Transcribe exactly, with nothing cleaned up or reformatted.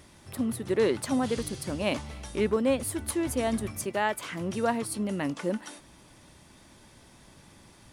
총수들을 청와대로 초청해 일본의 수출 제한 조치가 장기화할 수 있는 만큼